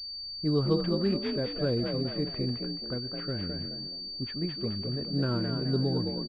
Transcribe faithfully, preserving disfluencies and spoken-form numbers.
You will hope to reach that place on the fifteenth by the train, which leaves London at nine in the morning.